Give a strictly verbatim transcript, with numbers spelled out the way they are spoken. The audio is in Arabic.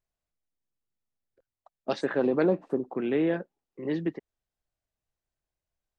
اصل خلي بالك في الكليه نسبه